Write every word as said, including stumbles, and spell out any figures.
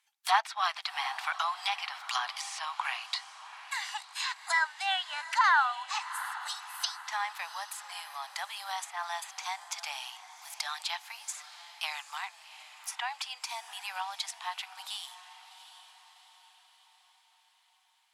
That's why the demand for O-negative blood is so great. Well, there you go, sweet feet. Time for what's new on W S L S ten today with Don Jeffries, Aaron Martin, Storm Team ten meteorologist Patrick McGee.